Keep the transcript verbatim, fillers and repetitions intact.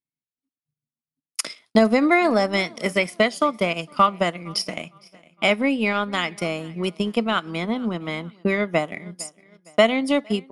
November eleventh is a special day called Veterans Day. Every year on that day, we think about men and women who are veterans. Veterans are people